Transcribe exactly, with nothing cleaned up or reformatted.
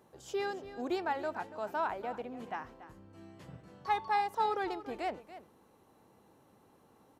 쉬운 우리말로 바꿔서 알려드립니다. 팔십팔 서울올림픽은